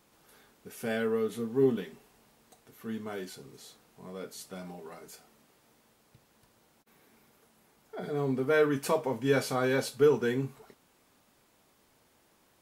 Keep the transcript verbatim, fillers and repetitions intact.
The pharaohs are ruling. The Freemasons. Well, that's them all right. And on the very top of the S I S building